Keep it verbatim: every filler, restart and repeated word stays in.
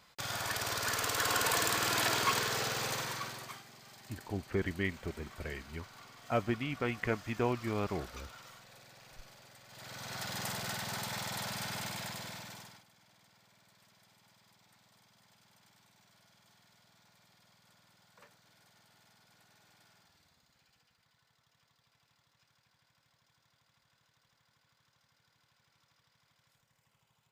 Il conferimento del premio avveniva in Campidoglio a Roma.